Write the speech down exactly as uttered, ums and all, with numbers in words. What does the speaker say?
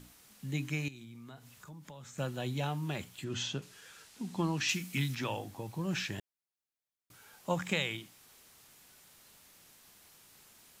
The Game, composta da Ian Matthews. Tu conosci il gioco, conoscendo. Ok.